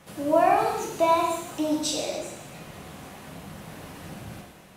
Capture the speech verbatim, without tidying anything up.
World's best beaches.